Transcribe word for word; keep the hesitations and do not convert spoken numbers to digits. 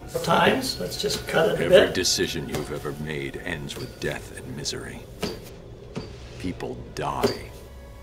Times, let's just cut it a bit. Every decision you've ever made ends with death and misery. People die